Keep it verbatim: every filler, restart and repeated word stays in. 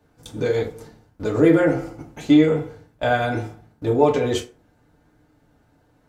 the, the river here, and the water is